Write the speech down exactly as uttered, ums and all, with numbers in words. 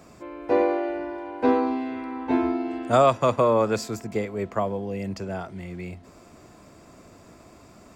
Oh, this was the gateway probably into that, maybe.